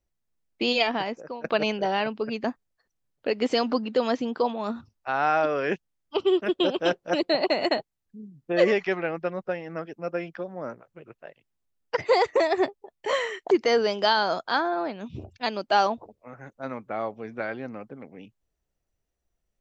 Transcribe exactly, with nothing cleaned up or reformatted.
Sí, ajá, es como para indagar un poquito, para que sea un poquito más incómoda. Ah, güey. Te dije que pregunta no tan, no, no tan incómoda, no, pero está bien. Si te has vengado. Ah, bueno, anotado. Ajá, anotado, pues dale, anótelo, güey.